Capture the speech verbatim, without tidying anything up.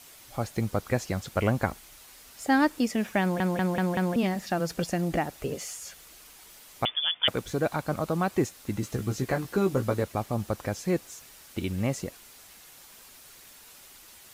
hosting podcast yang super lengkap. Sangat user-friendly, seratus persen gratis. Episode akan otomatis didistribusikan ke berbagai platform podcast hits di Indonesia.